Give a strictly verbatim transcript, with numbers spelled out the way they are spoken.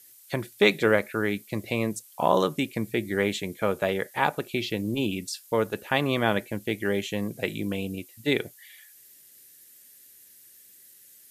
config directory contains all of the configuration code that your application needs for the tiny amount of configuration that you may need to do.